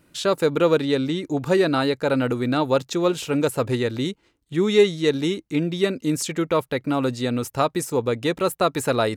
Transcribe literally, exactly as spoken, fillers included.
ಶ ಫೆಬ್ರವರಿಯಲ್ಲಿ ಉಭಯ ನಾಯಕರ ನಡುವಿನ ವರ್ಚುವಲ್ ಶೃಂಗಸಭೆಯಲ್ಲಿ ಯುಎಇಯಲ್ಲಿ ಇಂಡಿಯನ್ ಇನ್ಸ್ಟಿಟ್ಯೂಟ್ ಆಫ್ ಟೆಕ್ನಾಲಜಿಯನ್ನು ಸ್ಥಾಪಿಸುವ ಬಗ್ಗೆ ಪ್ರಸ್ತಾಪಿಸಲಾಯಿತು.